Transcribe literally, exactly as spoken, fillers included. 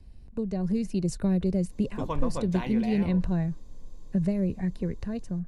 Dalhousie described it as the outpost of the Indian Empire, a very accurate title.